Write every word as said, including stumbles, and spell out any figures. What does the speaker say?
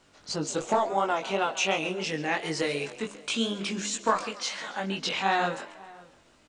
Since the front one I cannot change, and that is a fifteen tooth sprocket, I need to have